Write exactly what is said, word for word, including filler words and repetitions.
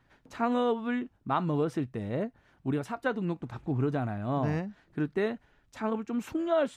창업을 마음먹었을 때 우리가 사업자 등록도 받고 그러잖아요. 네. 그럴 때 창업을 좀 숙려할 수